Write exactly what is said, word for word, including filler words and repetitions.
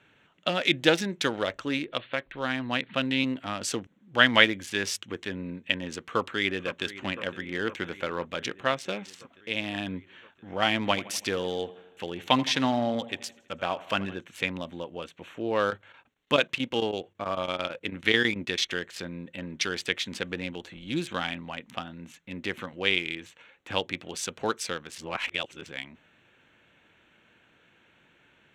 Uh, it doesn't directly affect Ryan White funding. Uh, so Ryan White exists within and is appropriated at this point every year through the federal budget process. And Ryan White's still fully functional. It's about funded at the same level it was before. But people uh, in varying districts and, and jurisdictions have been able to use Ryan White funds in different ways to help people with support services like housing.